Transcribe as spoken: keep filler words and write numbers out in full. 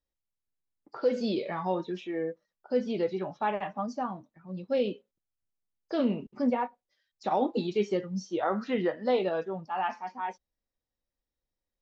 科技，然后就是科技的这种发展方向，然后你会更更加着迷这些东西，而不是人类的这种打打杀杀。